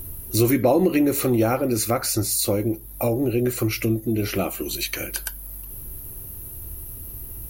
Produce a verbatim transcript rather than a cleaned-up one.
So wie Baumringe von Jahren des Wachsens zeugen Augenringe von Stunden der Schlaflosigkeit.